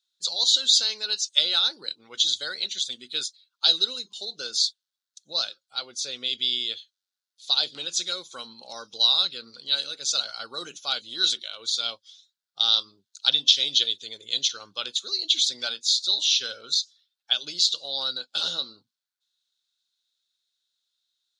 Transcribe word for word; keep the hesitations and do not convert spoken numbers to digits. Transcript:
It's also saying that it's A I written, which is very interesting because I literally pulled this, what, I would say maybe five minutes ago from our blog. And, you know, like I said, I, I wrote it five years ago, so um, I didn't change anything in the interim. But it's really interesting that it still shows, at least on um,